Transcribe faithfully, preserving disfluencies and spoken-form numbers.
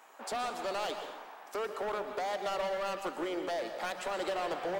Times of the night. Third quarter, bad night all around for Green Bay. Pack trying to get on the board.